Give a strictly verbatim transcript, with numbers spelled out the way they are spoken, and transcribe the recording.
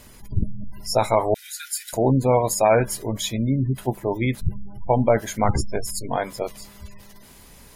Saccharose, Zitronensäure, Salz und Chininhydrochlorid kommen bei Geschmackstests zum Einsatz.